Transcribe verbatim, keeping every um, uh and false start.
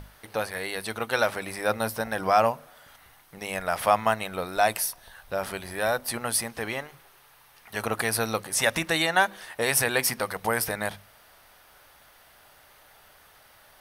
hacia ellas. Yo creo que la felicidad no está en el varo, ni en la fama, ni en los likes. La felicidad, si uno se siente bien, yo creo que eso es lo que, si a ti te llena, es el éxito que puedes tener.